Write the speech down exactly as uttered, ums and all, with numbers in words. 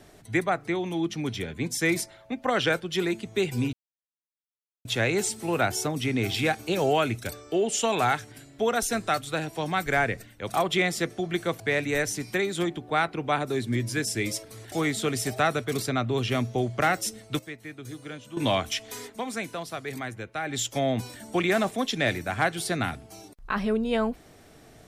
debateu no último dia vinte e seis um projeto de lei que permite a exploração de energia eólica ou solar por assentados da reforma agrária. A audiência pública P L S trezentos e oitenta e quatro barra dois mil e dezesseis foi solicitada pelo senador Jean Paul Prats, do P T do Rio Grande do Norte. Vamos então saber mais detalhes com Poliana Fontinelli, da Rádio Senado. A reunião